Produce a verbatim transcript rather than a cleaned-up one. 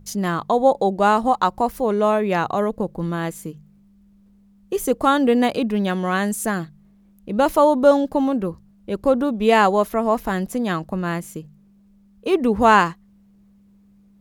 na owo Ogwaho akofo Loria oroko Kumasi. Isi kwando na idunyamransa. Ibafa wo benkomudo ekodu bia wo fra ho Fanti Nyankomasi. Idu ho a